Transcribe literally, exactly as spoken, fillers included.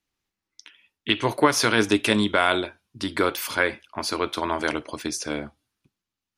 Et pourquoi seraient-ce des cannibales? dit Godfrey en se retournant vers le professeur.